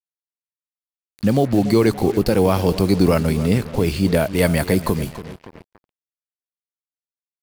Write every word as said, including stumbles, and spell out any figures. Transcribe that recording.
Nĩ mũmbunge ũrĩkũ ũtarĩ wahotwo gĩthurano-inĩ kwa ihinda rĩa mĩaka ikũmi?